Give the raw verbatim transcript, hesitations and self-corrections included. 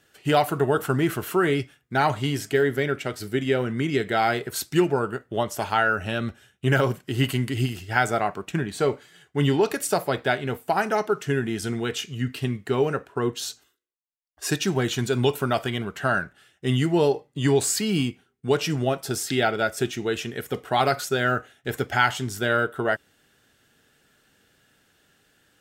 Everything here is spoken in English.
He offered to work for me for free. Now he's Gary Vaynerchuk's video and media guy. If Spielberg wants to hire him, you know, he can, he has that opportunity. So when you look at stuff like that, you know, find opportunities in which you can go and approach situations and look for nothing in return. And you will, you will see what you want to see out of that situation. If the product's there, if the passion's there, correct.